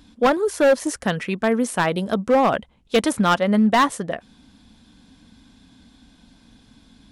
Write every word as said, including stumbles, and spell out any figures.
one who serves his country by residing abroad, yet is not an ambassador.